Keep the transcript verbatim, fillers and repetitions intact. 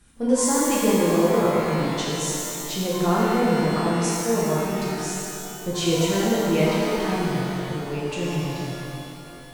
When the sun began to lower over her beaches, she had gone home with her arms full of our beauties, but she had turned at the edge of the patio and waved her hand.